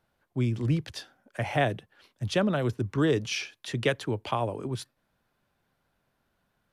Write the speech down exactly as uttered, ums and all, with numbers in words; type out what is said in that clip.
we leaped ahead. And Gemini was the bridge to get to Apollo. It was